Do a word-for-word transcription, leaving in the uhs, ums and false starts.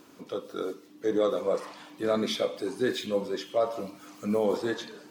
în toată perioada noastră, din anii șaptezeci, în optzeci și patru, în nouăzeci,